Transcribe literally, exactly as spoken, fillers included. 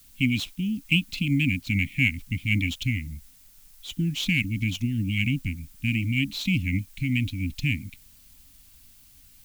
He was full eighteen minutes and a half behind his time. Scrooge sat with his door wide open, that he might see him come into the tank.